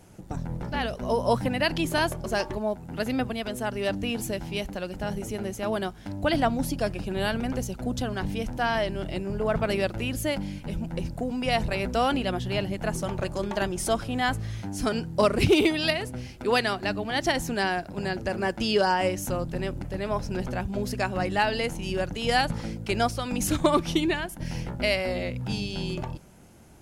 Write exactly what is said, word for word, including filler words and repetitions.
Claro, o, o generar quizás, o sea, como recién me ponía a pensar, divertirse, fiesta, lo que estabas diciendo, decía, bueno, ¿cuál es la música que generalmente se escucha en una fiesta, en un, en un lugar para divertirse? Es, es cumbia, es reggaetón, y la mayoría de las letras son recontra misóginas, son horribles. Y bueno, la Comunacha es una, una alternativa a eso. Ten, tenemos nuestras músicas bailables y divertidas que no son misóginas, eh, y